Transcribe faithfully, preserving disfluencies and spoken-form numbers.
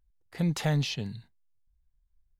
contention.